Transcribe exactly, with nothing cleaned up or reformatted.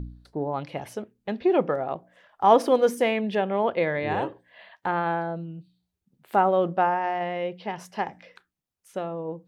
School on Cass and Peterborough, also in the same general area, yep. um, followed by Cass Tech. So